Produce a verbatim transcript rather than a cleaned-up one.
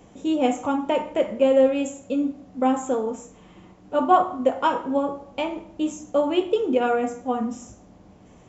he has contacted galleries in Brussels about the artwork and is awaiting their response